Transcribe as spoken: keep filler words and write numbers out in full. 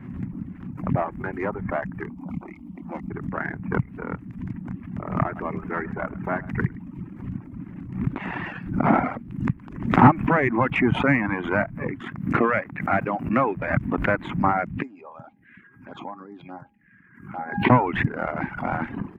about many other factors in the executive branch, and uh, uh, I thought it was very satisfactory. Uh, I'm afraid what you're saying is that it's correct. I don't know that, but that's my feel. Uh, that's one reason I, I told you. Uh, I,